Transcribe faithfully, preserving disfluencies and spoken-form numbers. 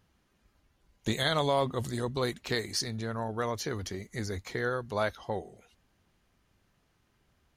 The analog of the oblate case in general relativity is a Kerr black hole.